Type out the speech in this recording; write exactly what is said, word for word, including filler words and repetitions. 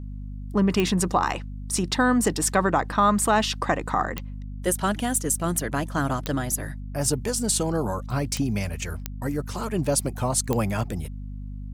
Limitations apply. See terms at discover.com slash credit card. This podcast is sponsored by Cloud Optimizer. As a business owner or I T manager, are your cloud investment costs going up and you